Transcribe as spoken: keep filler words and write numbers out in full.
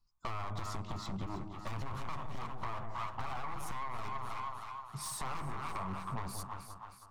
Uh, just in case you do ever but I would say like Cyberpunk was